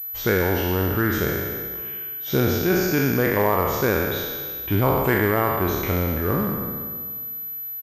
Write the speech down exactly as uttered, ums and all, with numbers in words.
sales were increasing. Since this didn't make a lot of sense, to help figure out this conundrum,